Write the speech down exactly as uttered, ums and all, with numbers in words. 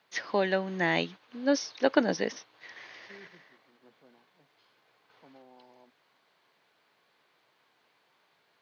Hollow Knight. ¿Los, ¿Lo conoces? Sí, sí, sí, sí, me suena. Es como